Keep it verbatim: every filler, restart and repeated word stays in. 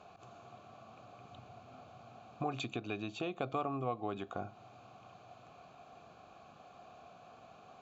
Мультики для детей, которым два годика.